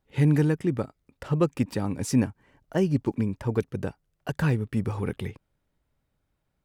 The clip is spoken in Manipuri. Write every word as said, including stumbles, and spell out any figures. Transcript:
ꯍꯦꯟꯒꯠꯂꯛꯂꯤꯕ ꯊꯕꯛꯀꯤ ꯆꯥꯡ ꯑꯁꯤꯅ ꯑꯩꯒꯤ ꯄꯨꯛꯅꯤꯡ ꯊꯧꯒꯠꯄꯗ ꯑꯀꯥꯏꯕ ꯄꯤꯕ ꯍꯧꯔꯛꯂꯦ꯫